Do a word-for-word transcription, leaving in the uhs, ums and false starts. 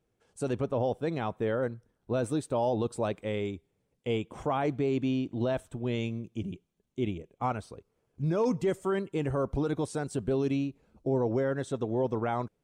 So they put the whole thing out there, and Lesley Stahl looks like a a crybaby left-wing idiot. Idiot, honestly. No different in her political sensibility or awareness of the world around